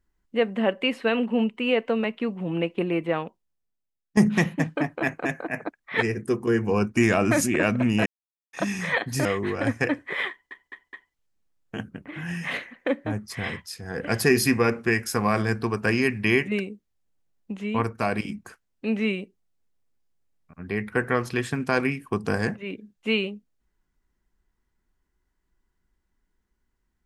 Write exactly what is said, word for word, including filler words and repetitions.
जब धरती स्वयं घूमती है तो मैं क्यों घूमने के लिए जाऊं। ये तो कोई बहुत ही आलसी आदमी है जा हुआ है। अच्छा अच्छा अच्छा, इसी बात पे एक सवाल है, तो बताइए, जी। डेट जी। और तारीख। जी। डेट का ट्रांसलेशन तारीख होता है। जी। जी।